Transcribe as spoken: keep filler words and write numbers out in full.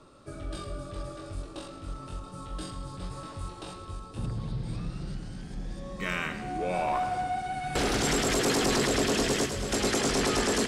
Gang war.